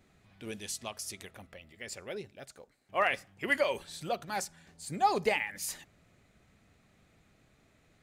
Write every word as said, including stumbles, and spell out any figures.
during the Slug Seeker campaign. You guys are ready? Let's go. Alright, here we go. Slugmas Snow Dance.